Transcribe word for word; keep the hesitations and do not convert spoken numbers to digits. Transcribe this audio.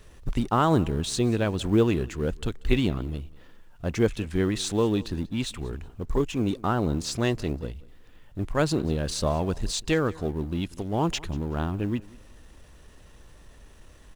But the islanders, seeing that I was really adrift, took pity on me. I drifted very slowly to the eastward, approaching the island slantingly, and presently I saw with hysterical relief the launch come around and re